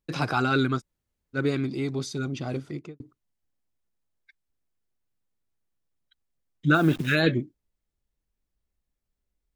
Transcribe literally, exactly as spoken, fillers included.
اضحك على الاقل مثلا، ده بيعمل ايه، بص ده مش عارف ايه كده. لا مش عادي.